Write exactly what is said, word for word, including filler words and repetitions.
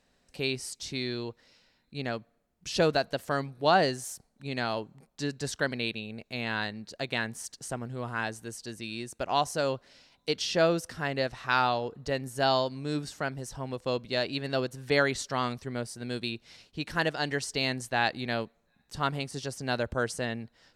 case to, you know, show that the firm was, you know, d- discriminating and against someone who has this disease. But also it shows kind of how Denzel moves from his homophobia, even though it's very strong through most of the movie. He kind of understands that, you know, Tom Hanks is just another person